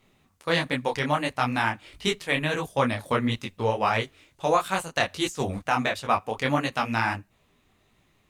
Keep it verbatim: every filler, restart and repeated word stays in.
ก็ยังเป็นโปเกมอนในตำนานที่เทรนเนอร์ทุกคนเนี่ยควรมีติดตัวไว้เพราะว่าค่าสแตทที่สูงตามแบบฉบับโปเกมอนในตำนาน